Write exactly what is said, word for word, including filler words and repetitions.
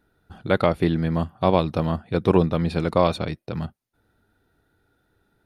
läga filmima, avaldama ja turundamisele kaasa aitama.